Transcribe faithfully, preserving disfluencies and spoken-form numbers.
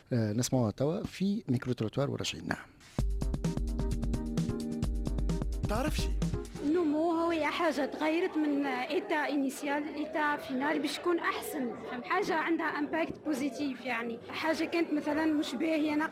نسمعها توا في ميكرو تروتوار وراجعين. نعم. تعرفش النمو هو حاجة تغيرت من إيتا إنيسيال إيتا فينال باش تكون أحسن، حاجة عندها إمباكت بوزيتيف، يعني حاجة كانت مثلا مش باهية